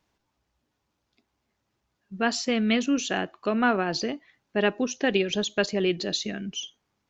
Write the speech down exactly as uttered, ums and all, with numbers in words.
Va ser més usat com a base per a posteriors especialitzacions.